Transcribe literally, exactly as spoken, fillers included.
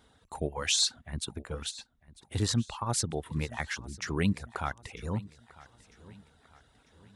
Of course, answered the ghost. It is impossible for me to actually drink a cocktail.